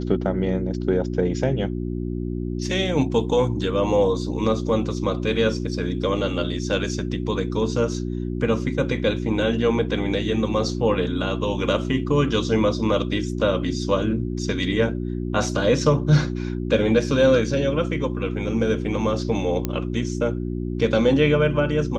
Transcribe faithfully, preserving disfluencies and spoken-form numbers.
tú también estudiaste diseño. Sí, un poco. Llevamos unas cuantas materias que se dedicaban a analizar ese tipo de cosas, pero fíjate que al final yo me terminé yendo más por el lado gráfico. Yo soy más un artista visual, se diría. Hasta eso. Terminé estudiando diseño gráfico, pero al final me defino más como artista, que también llegué a ver varias